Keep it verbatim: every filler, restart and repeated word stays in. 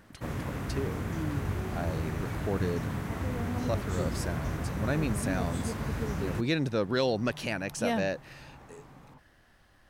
twenty twenty-two, mm. I recorded a plethora of sounds. And when I mean sounds, you know, if we get into the real mechanics yeah. of it,